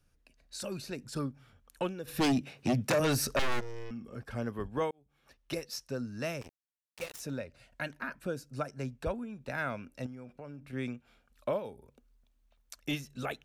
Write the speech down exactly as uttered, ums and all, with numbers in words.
so slick. So on the feet, he does um, a kind of a roll, gets the leg, gets the leg. And at first, like, they going down and you're wondering, oh, is like,